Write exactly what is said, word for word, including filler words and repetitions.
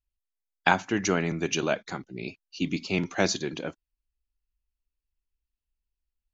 After joining the Gillette Company, he became president of